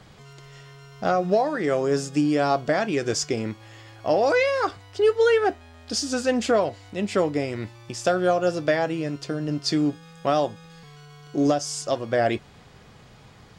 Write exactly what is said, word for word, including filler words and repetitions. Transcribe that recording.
Uh, Wario is the uh, baddie of this game. Oh yeah! Can you believe it? This is his intro. Intro game. He started out as a baddie and turned into, well, less of a baddie.